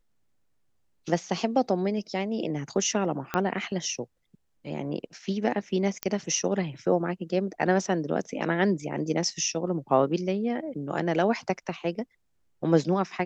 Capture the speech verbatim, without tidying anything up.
بس احب اطمنك يعني ان هتخشي على مرحله احلى الشغل. يعني في بقى في ناس كده في الشغل هيفرقوا معاكي جامد. انا مثلا دلوقتي انا عندي عندي ناس في الشغل مقربين ليا، انه انا لو احتجت حاجه ومزنوقه في حاجه